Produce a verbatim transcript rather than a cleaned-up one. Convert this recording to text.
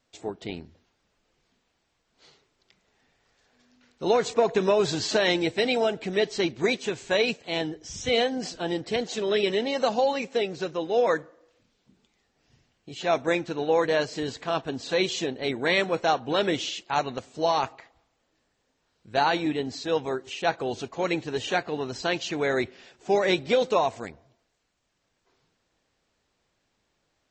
fourteen. The Lord spoke to Moses, saying, if anyone commits a breach of faith and sins unintentionally in any of the holy things of the Lord, he shall bring to the Lord as his compensation a ram without blemish out of the flock, valued in silver shekels, according to the shekel of the sanctuary, for a guilt offering.